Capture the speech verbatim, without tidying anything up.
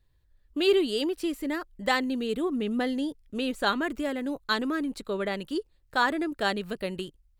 మీరు ఏమి చేసినా, దాన్ని మీరు మిమ్మల్ని, మీ సామర్థ్యాలను అనుమానించుకోవడానికి కారణం కానివ్వకండి.